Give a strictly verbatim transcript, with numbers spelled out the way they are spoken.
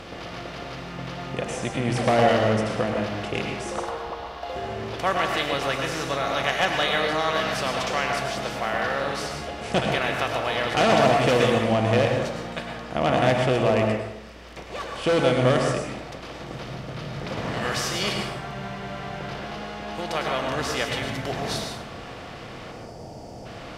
Yes, you can use fire arrows to burn that caves. Part of my thing was like, this is what I, like I had light arrows on, and so I was trying to switch to the fire arrows. Again, I thought the light arrows were I don't want to kill them in one hit. I want to actually, like, show them mercy. Mercy? We'll talk about mercy after you bulls.